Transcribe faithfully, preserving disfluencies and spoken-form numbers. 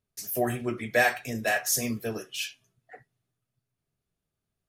before he would be back in that same village.